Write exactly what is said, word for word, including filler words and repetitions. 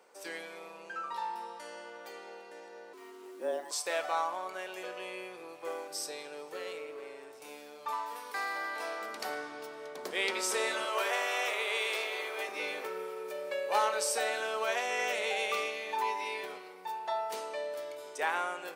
through. Won't step on that little blue boat, sail away with you. Baby, sail away with you. Wanna sail away with you down the